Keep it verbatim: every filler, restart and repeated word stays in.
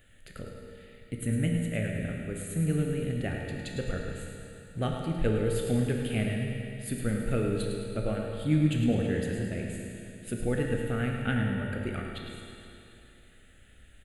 Its immense area was singularly adapted to the purpose. Lofty pillars formed of cannon, superimposed upon huge mortars as a base, supported the fine ironwork of the arches.